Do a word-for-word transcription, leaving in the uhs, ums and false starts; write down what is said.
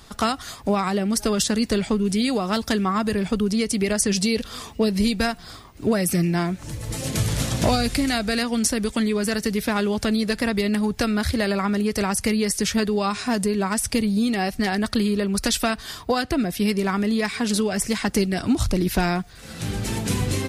وعلى مستوى الشريط الحدودي وغلق المعابر الحدودية براس جدير وذهيبة وازن. وكان بلاغ سابق لوزارة الدفاع الوطني ذكر بأنه تم خلال العملية العسكرية استشهاد أحد العسكريين أثناء نقله إلى المستشفى، وتم في هذه العملية حجز أسلحة مختلفة.